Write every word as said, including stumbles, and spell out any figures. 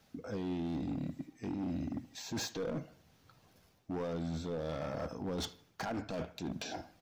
a, a sister was uh, was contacted